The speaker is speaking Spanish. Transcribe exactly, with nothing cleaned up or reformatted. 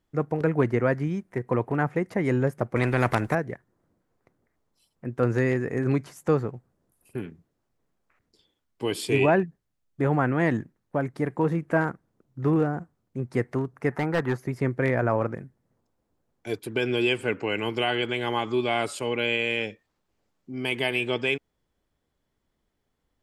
Lo ponga el huellero allí, te coloca una flecha y él lo está poniendo en la pantalla. Entonces es muy chistoso. Hmm. Pues sí. Igual, viejo Manuel, cualquier cosita, duda, inquietud que tenga, yo estoy siempre a la orden. Estupendo, Jeffer. Pues en otra que tenga más dudas sobre mecánico